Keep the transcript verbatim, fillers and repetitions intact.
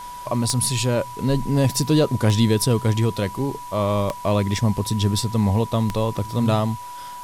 A myslím si, že ne, nechci to dělat u každý věci, u každého tracku, uh, ale když mám pocit, že by se to mohlo tam to, tak to tam dám.